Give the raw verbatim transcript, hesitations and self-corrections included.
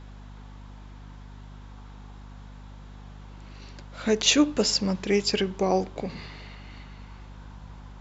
хочу посмотреть рыбалку